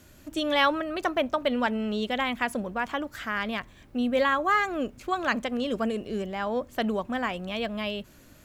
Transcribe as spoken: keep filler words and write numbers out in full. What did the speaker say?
จริงแล้วมันไม่จำเป็นต้องเป็นวันนี้ก็ได้นะคะสมมติว่าถ้าลูกค้าเนี่ยมีเวลาว่างช่วงหลังจากนี้หรือวันอื่นๆแล้วสะดวกเมื่อไหร่เงี้ยยังไง